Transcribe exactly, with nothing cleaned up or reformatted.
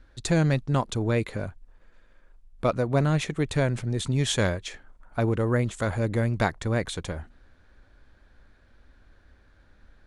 determined not to wake her, but that when I should return from this new search, I would arrange for her going back to Exeter.